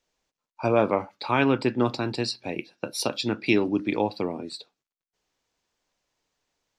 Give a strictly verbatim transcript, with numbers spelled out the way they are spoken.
However, Tyler did not anticipate that such an appeal would be authorized.